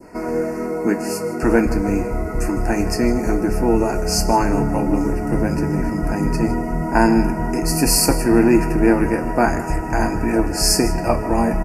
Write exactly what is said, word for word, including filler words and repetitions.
which prevented me from painting, and before that a spinal problem which prevented me from painting. And it's just such a relief to be able to get back and be able to sit upright.